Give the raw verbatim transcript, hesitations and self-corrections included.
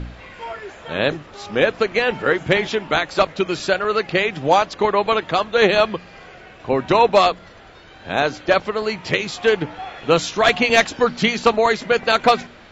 And Smith again, very patient, backs up to the center of the cage, wants Cordoba to come to him. Cordoba has definitely tasted the striking expertise of Maury Smith. Now comes